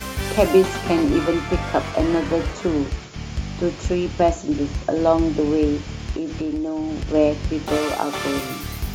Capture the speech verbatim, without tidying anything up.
Cabbies can even pick up another two to three passengers along the way if they know where people are going.